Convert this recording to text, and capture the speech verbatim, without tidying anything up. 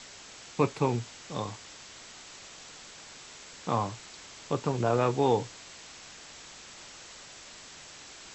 보통, 어, 어, 보통 나가고,